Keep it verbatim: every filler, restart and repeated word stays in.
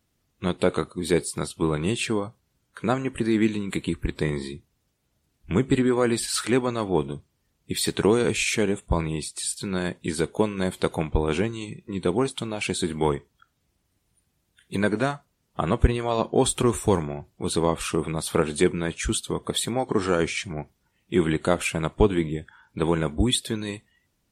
Но так как взять с нас было нечего, к нам не предъявили никаких претензий. Мы перебивались с хлеба на воду, и все трое ощущали вполне естественное и законное в таком положении недовольство нашей судьбой. Иногда оно принимало острую форму, вызывавшую в нас враждебное чувство ко всему окружающему и увлекавшее на подвиги довольно буйственные